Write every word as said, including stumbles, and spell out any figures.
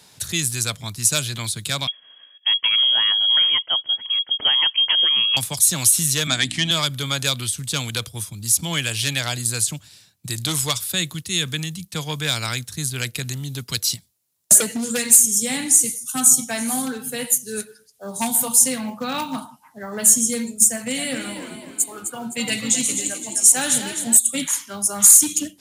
des apprentissages et dans ce cadre, renforcé en sixième avec une heure hebdomadaire de soutien ou d'approfondissement et la généralisation des devoirs faits. Écoutez Bénédicte Robert, la rectrice de l'Académie de Poitiers. Cette nouvelle sixième, c'est principalement le fait de renforcer encore. Alors la sixième, vous le savez, euh, sur le plan pédagogique et des apprentissages, elle est construite dans un cycle